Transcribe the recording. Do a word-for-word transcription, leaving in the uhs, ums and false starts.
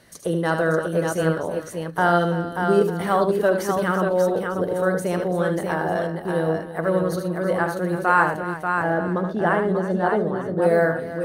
Another example, example. Um, um, we've held we've folks held accountable, folks accountable. For example, when uh, you know everyone was looking for the F thirty-five, uh, Monkey Island is another one where